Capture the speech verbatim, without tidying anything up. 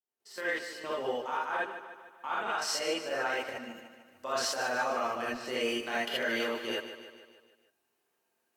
Seriously, no, I, I, I'm not saying that I can bust that out on Wednesday night karaoke